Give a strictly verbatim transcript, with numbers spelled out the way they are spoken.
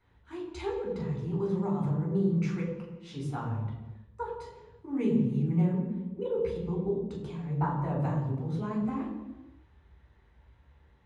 "I told Daddy it was rather a mean trick," she sighed. "But really, you know, new people ought to carry about their valuables like that."